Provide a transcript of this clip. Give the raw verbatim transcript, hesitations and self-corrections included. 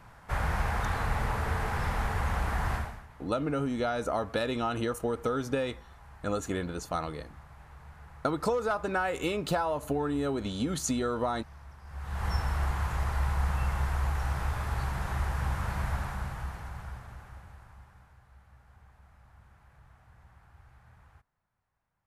Let me know who you guys are betting on here for Thursday, and let's get into this final game. And we close out the night in California with U C Irvine.